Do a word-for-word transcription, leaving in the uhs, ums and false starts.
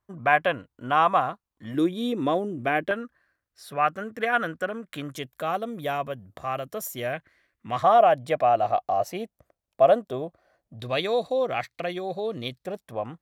बेटन् नाम Louis Mountbatten स्वातन्त्र्यानन्तरं किञ्चित्कालं यावत् भारतस्य महाराज्यपालः आसीत्, परन्तु द्वयोः राष्ट्रयोः नेतृत्वं